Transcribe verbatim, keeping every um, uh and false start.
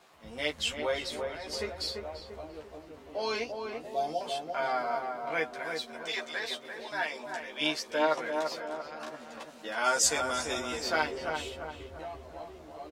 En X-Ways Forensics, hoy vamos a retransmitirles una entrevista realizada ya hace más de diez años